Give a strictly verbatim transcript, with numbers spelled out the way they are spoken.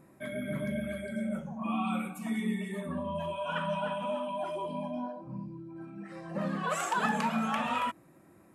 Partirò.